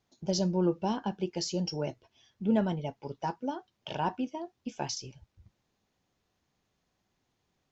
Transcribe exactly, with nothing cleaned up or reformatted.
Desenvolupar aplicacions web d'una manera portable, ràpida i fàcil.